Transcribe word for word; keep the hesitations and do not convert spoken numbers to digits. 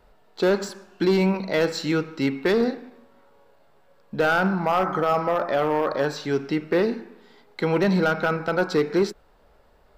Text blank as you type dan mark grammar error as you type. Kemudian hilangkan tanda checklist.